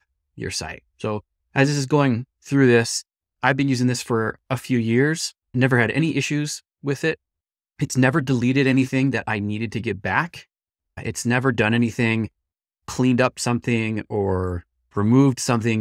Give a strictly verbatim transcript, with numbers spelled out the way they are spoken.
your site. So as this is going through this, I've been using this for a few years, never had any issues with it. It's never deleted anything that I needed to get back. It's never done anything, cleaned up something or removed something